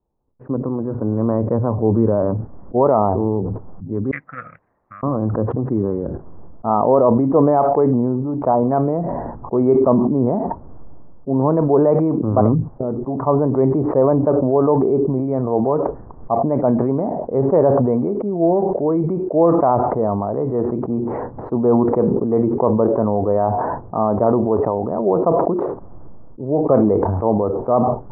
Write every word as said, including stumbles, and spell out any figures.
इसमें तो मुझे सुनने में आया कि ऐसा हो भी रहा है। हो रहा है तो ये भी एक हाँ इंटरेस्टिंग चीज़ है यार। हाँ, और अभी तो मैं आपको एक न्यूज़ दूँ, चाइना में कोई एक कंपनी है, उन्होंने बोला कि टू थाउजेंड ट्वेंटी सेवन तक वो लोग एक मिलियन रोबोट अपने कंट्री में ऐसे रख देंगे कि वो कोई भी कोर टास्क है हमारे, जैसे कि सुबह उठ के लेडीज़ को बर्तन हो गया, झाड़ू पोछा हो गया, वो सब कुछ वो कर लेगा रोबोट। तो आप